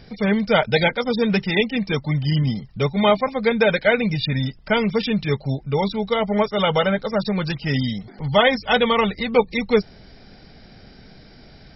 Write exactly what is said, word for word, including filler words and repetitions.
fahimta daga kasashen da ke yankin tekun Gini da kuma farfaganda da ƙarin gishiri kan fashin teku da wasu kafin watsa labarai na kasashen waje ke yi. Vice Admiral Ibok Ikwe